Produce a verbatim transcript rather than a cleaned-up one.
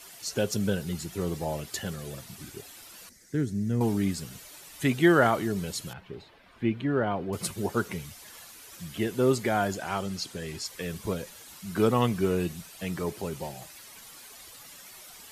Stetson Bennett needs to throw the ball to ten or eleven people. There's no reason. Figure out your mismatches. Figure out what's working. Get those guys out in space and put good on good and go play ball.